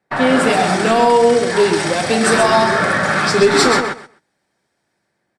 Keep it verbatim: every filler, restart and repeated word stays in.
They have no really weapons at all, so they just